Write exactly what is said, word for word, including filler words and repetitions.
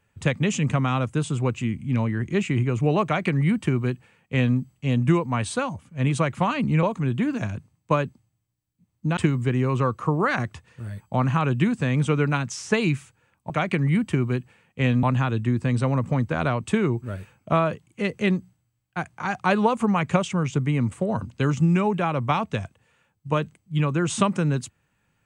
technician come out if this is what you, you know, your issue. He goes, well, look, I can YouTube it and, and do it myself. And he's like, fine, you're welcome to do that. But not YouTube videos are correct right. on how to do things, or they're not safe. I can YouTube it and on how to do things. I want to point that out too. Right. Uh, and I, I love for my customers to be informed. There's no doubt about that. But, you know, there's something that's